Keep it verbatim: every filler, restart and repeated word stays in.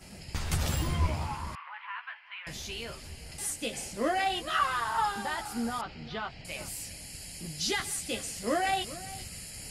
What happened to your shield? Justice reign! Oh! That's not justice. Justice reign!